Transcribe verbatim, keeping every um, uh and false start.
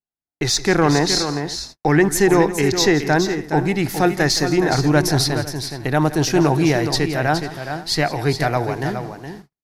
Eskerronez, olentzero etxeetan ogirik falta ezedin arduratzen zen. Eramaten zuen ogia etxeetara, zea hogeita lauan, eh?